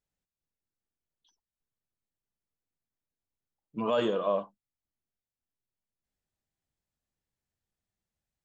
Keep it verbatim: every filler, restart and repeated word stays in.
مغير اه.